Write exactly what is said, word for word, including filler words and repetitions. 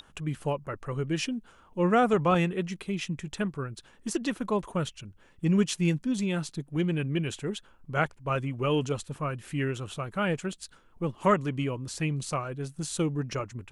to be fought by prohibition, or rather by an education to temperance, is a difficult question, in which the enthusiastic women and ministers, backed by the well-justified fears of psychiatrists, will hardly be on the same side as the sober judgment